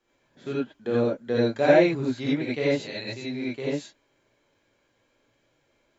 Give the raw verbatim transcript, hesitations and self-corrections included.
So the the guy who's giving the cash and receiving the cash,